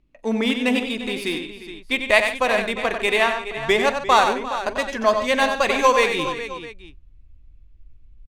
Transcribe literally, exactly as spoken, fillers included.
ਉਮੀਦ ਨਹੀਂ ਕੀਤੀ ਸੀ ਕਿ ਟੈਕਸ ਭਰਨ ਦੀ ਪ੍ਰਕਿਰਿਆ ਬੇਹੱਦ ਭਾਰੂ ਅਤੇ ਚੁਣੌਤੀਆਂ ਨਾਲ ਭਰੀ ਹੋਵੇਗੀ।